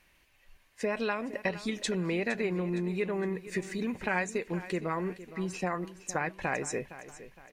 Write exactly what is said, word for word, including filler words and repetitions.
Ferland erhielt schon mehrere Nominierungen für Filmpreise und gewann bislang zwei Preise.